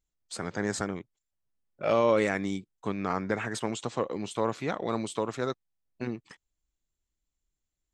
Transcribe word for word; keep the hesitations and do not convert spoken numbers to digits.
في سنة تانية ثانوي. اه يعني كنا عندنا حاجة اسمها مصطفى مستوى رفيع، وانا مستوى رفيع ده.